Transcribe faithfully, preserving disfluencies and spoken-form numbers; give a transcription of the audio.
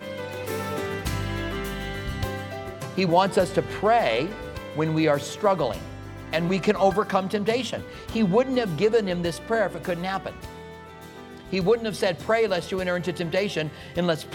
He wants us to pray when we are struggling and we can overcome temptation. He wouldn't have given him this prayer if it couldn't happen. He wouldn't have said, pray lest you enter into temptation, unless